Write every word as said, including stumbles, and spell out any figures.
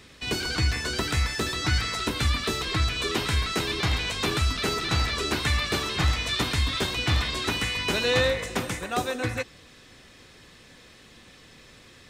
Venez, venez, venez.